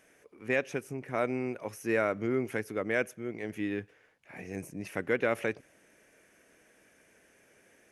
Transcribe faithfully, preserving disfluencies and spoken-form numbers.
wertschätzen kann, auch sehr mögen, vielleicht sogar mehr als mögen, irgendwie, ja, nicht vergötter, vielleicht